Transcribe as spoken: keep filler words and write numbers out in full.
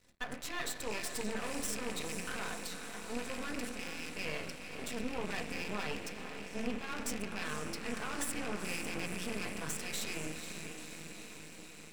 At the church door stood an old soldier with a crutch, and with a wonderful beard, which was more red than white, and he bowed to the ground and asked the old lady whether he might dust her shoes.